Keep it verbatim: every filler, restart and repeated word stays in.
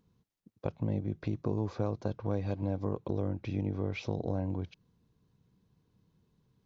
But maybe people who felt that way had never learned the universal language.